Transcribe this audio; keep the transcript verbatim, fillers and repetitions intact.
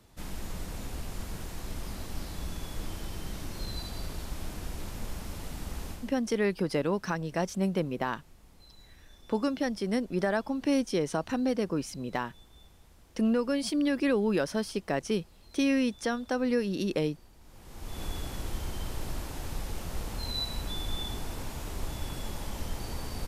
편지를 교재로 강의가 진행됩니다. 복음 편지는 위다락 홈페이지에서 판매되고 있습니다. 등록은 십육 일 오후 여섯 시까지 튜이 점 웨이이에이